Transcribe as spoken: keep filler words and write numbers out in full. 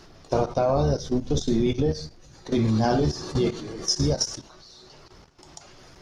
Trataba de asuntos civiles, criminales y eclesiásticos.